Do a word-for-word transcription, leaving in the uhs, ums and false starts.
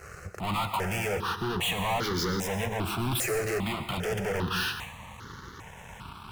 Onako nije uopće važno za, za njegovu funkciju, ovdje je bio pred odborom.